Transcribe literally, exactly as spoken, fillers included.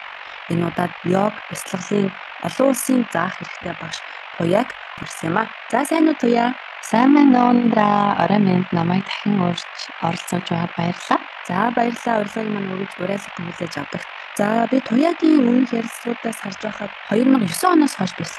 Энэ удаад йог, бяцлаглалын олон улсын заах хэрэгтэй багш Туяаг ирсэн юм а. За сайн уу Туяа? Сайн байна Ондра. Орой минь намайг дахин урьж оролцож байгаад баярлалаа. За баярлалаа. Урилгыг маань өгөж уриалга хүлээж авдаг. За би Туяагийн өмнөх ярилцлагуудаас харж байхад хоёр мың и девять оноос хойш